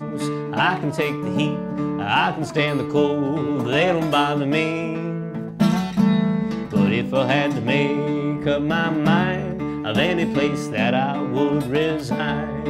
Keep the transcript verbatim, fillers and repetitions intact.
I can take the heat, I can stand the cold, they don't bother me. But if I had to make up my mind of any place that I would resign,